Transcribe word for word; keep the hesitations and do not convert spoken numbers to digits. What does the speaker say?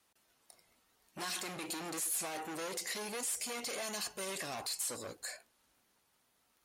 Nach dem Beginn des Zweiten Weltkrieges kehrte er nach Belgrad zurück.